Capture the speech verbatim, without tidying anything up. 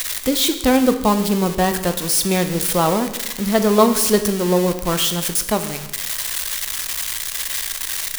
Then she turned upon him a bag that was smeared with flour and had a long slit in the lower portion of its covering.